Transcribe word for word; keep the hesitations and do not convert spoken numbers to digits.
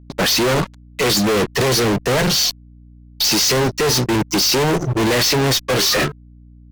l'equació és de tres enters sis-cents vint-i-cinc mil·lèsimes per cent.